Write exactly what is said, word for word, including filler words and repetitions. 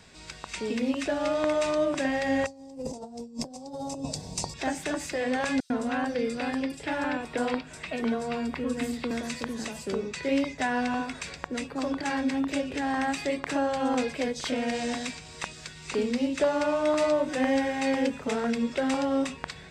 Finito vegliando, stasera non aveva entrato e non più nessuna scusa stupida, non conta neanche il traffico che c'è. Dimmi dove, quando,